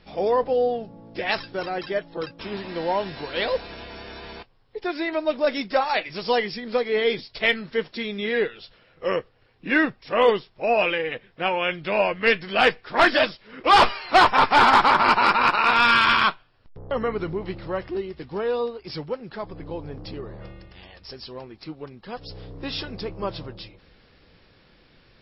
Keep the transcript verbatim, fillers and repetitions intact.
horrible death that I get for choosing the wrong Grail? It doesn't even look like he died. It's just like it seems like he aged ten, fifteen years. Uh, you chose poorly. Now endure midlife crisis! If I remember the movie correctly, the Grail is a wooden cup with a golden interior. And since there are only two wooden cups, this shouldn't take much of a achievement.